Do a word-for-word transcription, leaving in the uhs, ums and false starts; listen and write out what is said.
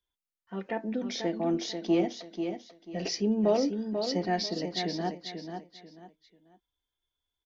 Al cap d'uns segons quiets, el símbol serà seleccionat.